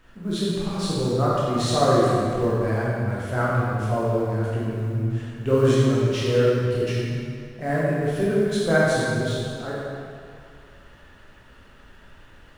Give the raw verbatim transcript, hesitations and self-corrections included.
It was impossible not to be sorry for the poor man when I found him the following afternoon, dozing on a chair in the kitchen, and in a fit of expansiveness, I